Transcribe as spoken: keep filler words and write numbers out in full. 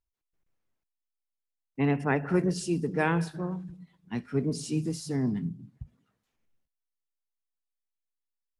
And if I couldn't see the gospel, I couldn't see the sermon.